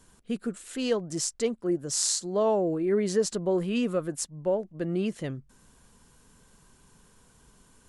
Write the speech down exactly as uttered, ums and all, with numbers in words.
He could feel distinctly the slow, irresistible heave of its bulk beneath him.